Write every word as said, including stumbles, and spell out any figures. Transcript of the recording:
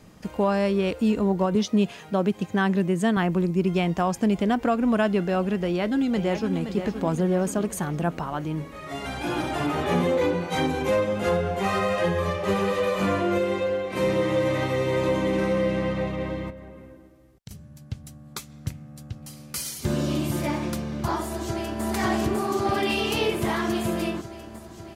koja je i ovogodišnji dobitnik nagrade za najboljeg dirigenta. Ostanite na programu Radio Beograda jedan. U ime dežurne ekipe pozdravlja vas Aleksandra Paladin.